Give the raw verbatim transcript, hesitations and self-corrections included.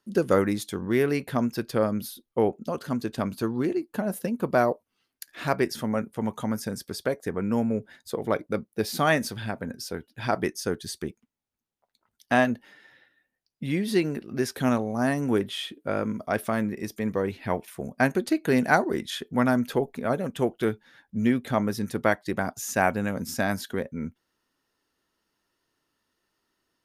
devotees to really come to terms, or not come to terms, to really kind of think about habits from a from a common sense perspective, a normal sort of like the the science of habits, so habits, so to speak. And using this kind of language, um, I find it's been very helpful, and particularly in outreach. When I'm talking, I don't talk to newcomers into Bhakti about sadhana and Sanskrit and